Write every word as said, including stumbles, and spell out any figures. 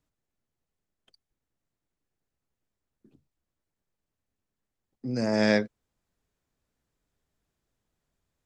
né?